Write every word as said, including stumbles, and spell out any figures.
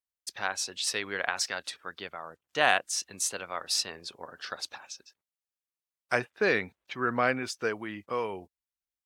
passage, say we were to ask God to forgive our debts instead of our sins or our trespasses? I think to remind us that we owe